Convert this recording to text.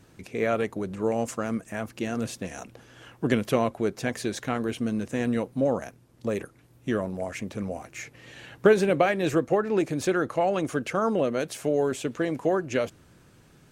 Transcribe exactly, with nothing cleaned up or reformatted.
chaotic withdrawal from Afghanistan. We're going to talk with Texas Congressman Nathaniel Moran later here on Washington Watch. President Biden is reportedly considering calling for term limits for Supreme Court justices.